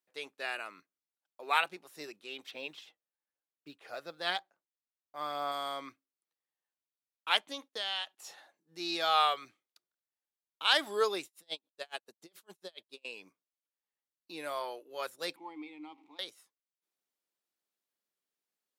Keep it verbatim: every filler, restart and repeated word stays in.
I think that um a lot of people say the game changed because of that. Um, I think that the um, I really think that the difference of that game, you know, was Lake Orion made enough plays.